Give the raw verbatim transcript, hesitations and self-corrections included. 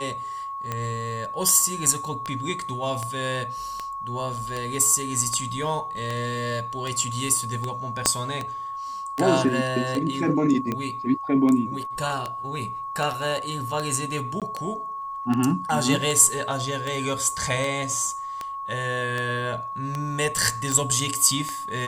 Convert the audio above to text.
euh, aussi les écoles publiques doivent, euh, doivent laisser les étudiants euh, pour étudier ce développement personnel. Oh, Car, c'est une, c'est une euh, très il, bonne idée. oui, C'est une très bonne idée. oui, car, oui, car euh, il va les aider beaucoup Mhm, à mhm. gérer, à gérer leur stress, euh, mettre des objectifs, euh,